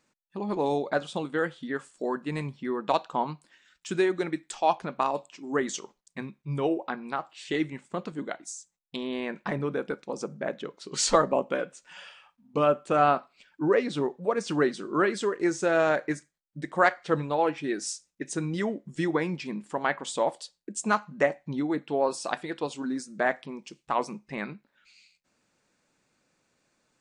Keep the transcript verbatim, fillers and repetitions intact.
Hello, hello, Ederson Oliveira here for D N N Hero dot com. Today we're going to be talking about razor. And no, I'm not shaving in front of you guys. And I know that that was a bad joke, so sorry about that. But uh, razor, what is razor? Razor is, uh, is the correct terminology is, it's a new view engine from Microsoft. It's not that new, it was, I think it was released back in two thousand ten.